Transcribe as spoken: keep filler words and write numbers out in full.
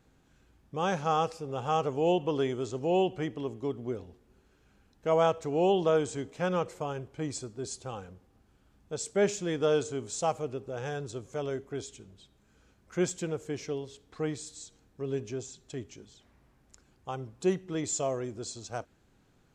My heart and the heart of all believers, of all people of good will, go out to all those who cannot find peace at this time, especially those who have suffered at the hands of fellow Christians, Christian officials, priests, religious teachers. I'm deeply sorry this has happened.